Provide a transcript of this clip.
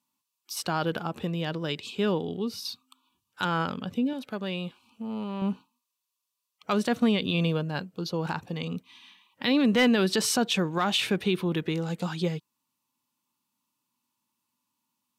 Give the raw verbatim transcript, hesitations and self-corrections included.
started up in the Adelaide Hills, um, I think I was probably, hmm, I was definitely at uni when that was all happening. And even then, there was just such a rush for people to be like, oh, yeah,